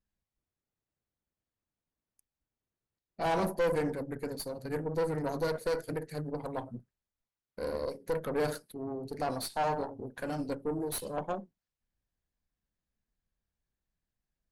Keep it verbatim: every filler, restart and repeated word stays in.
أنا عملت دايفنج قبل كده بصراحة. تجربة الدايفنج لوحدها كفاية تخليك تحب البحر الأحمر. آه، تركب يخت وتطلع مع أصحابك والكلام ده كله صراحة.